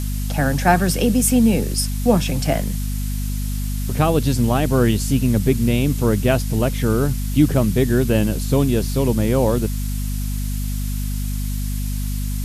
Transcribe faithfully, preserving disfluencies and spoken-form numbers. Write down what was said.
Karen Travers, A B C News, Washington. For colleges and libraries seeking a big name for a guest lecturer, few come bigger than Sonia Sotomayor, the